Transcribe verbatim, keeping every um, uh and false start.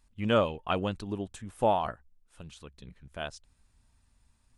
You know, I went a little too far, von Schlichten confessed.